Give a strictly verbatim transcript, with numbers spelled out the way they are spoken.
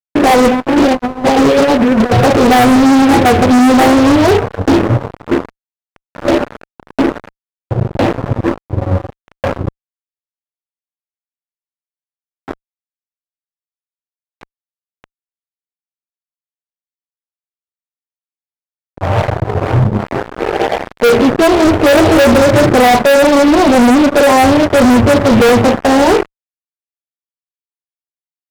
कराते हुए नहीं चलाएंगे तो नीचे से दे सकते हैं।